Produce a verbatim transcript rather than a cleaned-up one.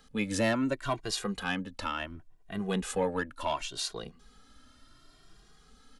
We examined the compass from time to time and went forward cautiously.